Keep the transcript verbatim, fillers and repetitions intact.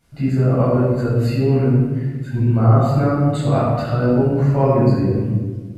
Diese Organisationen sind Maßnahmen zur Abtreibung vorgesehen.